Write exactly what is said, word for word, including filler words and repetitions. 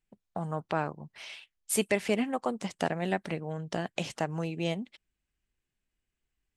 o no pago. Si prefieres no contestarme la pregunta, está muy bien.